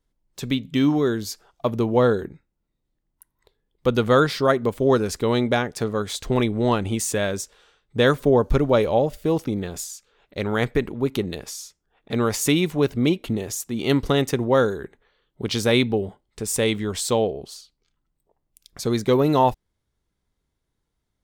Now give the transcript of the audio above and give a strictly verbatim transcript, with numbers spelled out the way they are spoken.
to be doers of the word. But the verse right before this, going back to verse twenty-one, he says, "Therefore put away all filthiness and rampant wickedness, and receive with meekness the implanted word, which is able to save your souls." So he's going off